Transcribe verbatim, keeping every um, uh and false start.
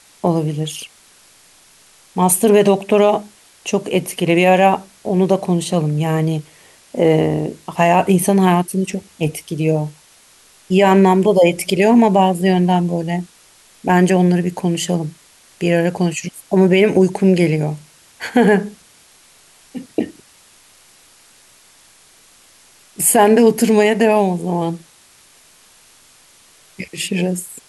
Olabilir. Master ve doktora çok etkili. Bir ara onu da konuşalım. Yani e, hayat, insan hayatını çok etkiliyor. İyi anlamda da etkiliyor ama bazı yönden böyle. Bence onları bir konuşalım. Bir ara konuşuruz. Ama benim uykum geliyor. Sen de oturmaya devam o zaman. Görüşürüz.